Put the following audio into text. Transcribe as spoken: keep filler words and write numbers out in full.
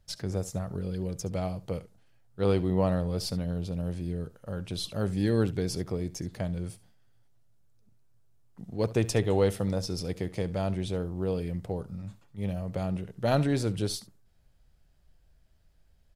because that's not really what it's about. But really, we want our listeners and our viewer, or just our viewers, basically, to kind of what they take away from this is like, okay, boundaries are really important. You know, boundary boundaries of just